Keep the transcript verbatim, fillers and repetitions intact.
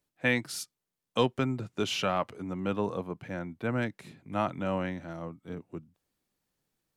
Hanks opened the shop in the middle of a pandemic, not knowing how it would